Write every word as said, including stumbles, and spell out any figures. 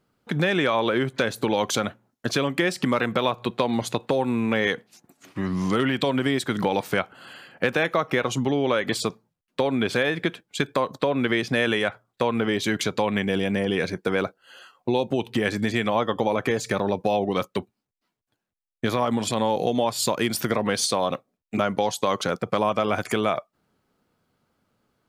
neljä alle yhteistuloksen. Et siellä on keskimäärin pelattu tuommoista tonni, yli tonni viisikymmentä golfia. Et eka kierros Blue Lakeissa tonni seitsemänkymmentä, sitten tonni viisikymmentäneljä, tonni viisikymmentäyksi ja tonni neljäkymmentäneljä sitten vielä loputkin. Ja sit, niin siinä on aika kovalla keskiarvolla paukutettu. Ja Simon sanoo omassa Instagramissaan näin postaukseen, että pelaa tällä hetkellä